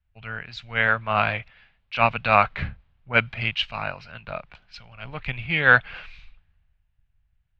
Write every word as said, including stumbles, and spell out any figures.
folder is where my Javadoc web page files end up. So when I look in here,